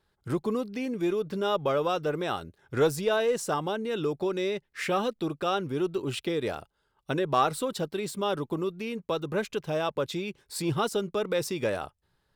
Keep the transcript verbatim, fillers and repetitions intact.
રુકનુદ્દીન વિરુદ્ધના બળવા દરમિયાન, રઝિયાએ સામાન્ય લોકોને શાહ તુર્કાન વિરુદ્ધ ઉશ્કેર્યા, અને બારસો છત્રીસમાં રુકનુદ્દીન પદભ્રષ્ટ થયા પછી સિંહાસન પર બેસી ગયા.